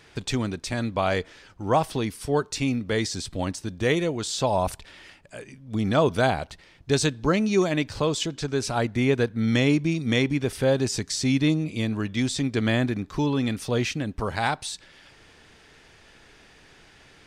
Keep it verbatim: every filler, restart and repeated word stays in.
the two and the ten by roughly fourteen basis points. The data was soft. Uh, we know that. Does it bring you any closer to this idea that maybe, maybe the Fed is succeeding in reducing demand and cooling inflation, and perhaps